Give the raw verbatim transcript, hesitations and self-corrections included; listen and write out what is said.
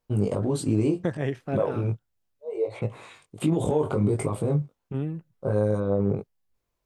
اني ابوس ايديك هيفرقع. بقى. في بخار كان بيطلع، فاهم؟ مم. آم،